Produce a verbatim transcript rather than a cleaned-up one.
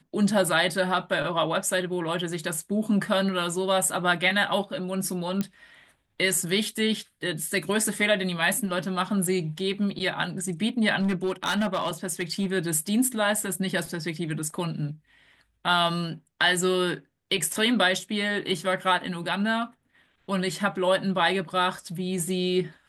Unterseite habt bei eurer Webseite, wo Leute sich das buchen können oder sowas, aber gerne auch im Mund zu Mund ist wichtig. Das ist der größte Fehler, den die meisten Leute machen. Sie geben ihr an, sie bieten ihr Angebot an, aber aus Perspektive des Dienstleisters, nicht aus Perspektive des Kunden. Ähm, also Extrembeispiel, ich war gerade in Uganda und ich habe Leuten beigebracht, wie sie